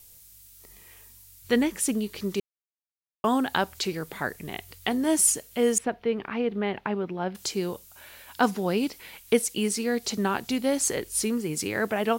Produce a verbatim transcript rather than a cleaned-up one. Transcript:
The next thing you can do is own up to your part in it. And this is something I admit I would love to avoid. It's easier to not do this. It seems easier, but I don't